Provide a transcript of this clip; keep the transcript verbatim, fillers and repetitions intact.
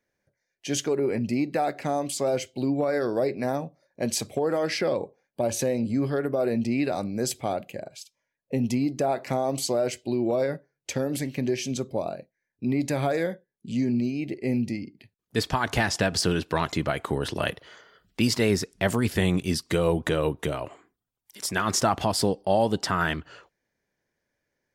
Just go to Indeed.com slash Blue Wire right now and support our show by saying you heard about Indeed on this podcast. Indeed.com slash Blue Wire. Terms and conditions apply. Need to hire? You need Indeed. This podcast episode is brought to you by Coors Light. These days, everything is go, go, go. It's nonstop hustle all the time.